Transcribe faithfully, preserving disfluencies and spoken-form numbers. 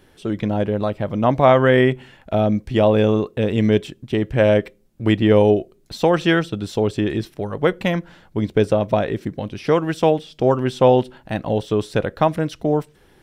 So you can either like have a NumPy array, um, P L L uh, image, JPEG, video, source here. So the source here is for a webcam. We can specify if we want to show the results, store the results, and also set a confidence score.